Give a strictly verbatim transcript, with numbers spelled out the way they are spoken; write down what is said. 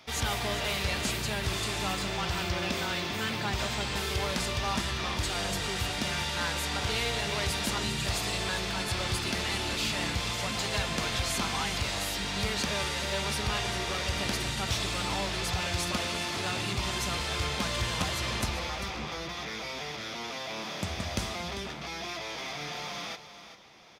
It's now called Aliens, returned in two thousand one hundred nine. Mankind offered them the works of Bach and Mozart as proof of their advance, but the alien race was uninterested in mankind's boasting an endless share, what to them were just some ideas. Years earlier, there was a man who wrote a text that touched upon all these matters slightly, without him himself ever quite realizing it.